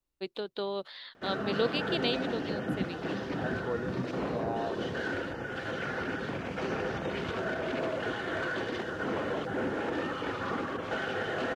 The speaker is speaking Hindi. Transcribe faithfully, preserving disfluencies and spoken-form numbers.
वही तो तो अ, मिलोगे कि नहीं मिलोगे उनसे भी? आज कॉलेज में नहीं है यार।